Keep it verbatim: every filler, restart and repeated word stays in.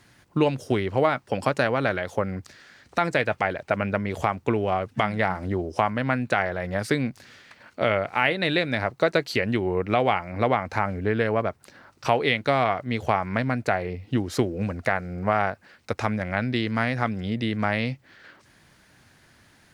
ร่วมคุยเพราะว่าผมเข้าใจว่าหลายๆคนตั้งใจจะไปแหละแต่มันจะมีความกลัวบางอย่างอยู่ความไม่มั่นใจอะไรเงี้ยซึ่งเอ่อไอซ์ในเล่มเนี่ยครับก็จะเขียนอยู่ระหว่างระหว่างทางอยู่เรื่อยๆว่าแบบเขาเองก็มีความไม่มั่นใจอยู่สูงเหมือนกันว่าจะทำอย่างนั้นดีไหมทำอย่างนี้ดีไหม